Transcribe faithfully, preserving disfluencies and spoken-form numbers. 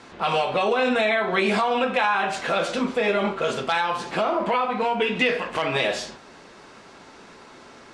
I'm going to go in there, rehome the guides, custom fit them, because the valves that come are probably going to be different from this.